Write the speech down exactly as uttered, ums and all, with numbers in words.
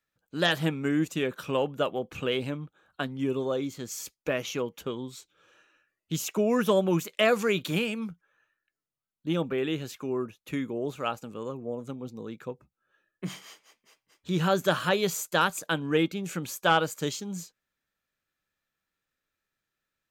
let him move to a club that will play him and utilise his special tools. He scores almost every game. Leon Bailey has scored two goals for Aston Villa. One of them was in the League Cup. He has the highest stats and ratings from statisticians.